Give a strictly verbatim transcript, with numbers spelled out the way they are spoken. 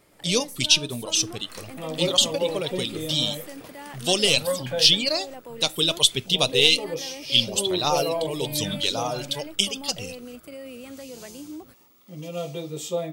Io qui ci vedo un grosso pericolo. Il grosso pericolo è quello di voler fuggire da quella prospettiva de il mostro è l'altro, lo zombie è l'altro, e ricadere.